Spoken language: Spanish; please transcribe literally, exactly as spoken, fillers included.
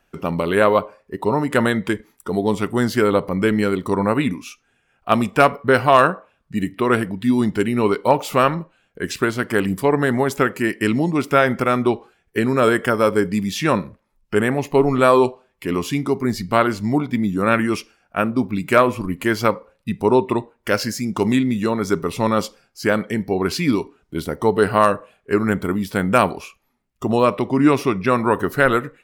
se tambaleaba económicamente como consecuencia de la pandemia del coronavirus. Amitabh Behar, director ejecutivo interino de Oxfam, expresa que el informe muestra que el mundo está entrando en una década de división. Tenemos por un lado que los cinco principales multimillonarios han duplicado su riqueza y por otro, casi cinco mil millones de personas se han empobrecido, destacó Behar en una entrevista en Davos. Como dato curioso, John Rockefeller,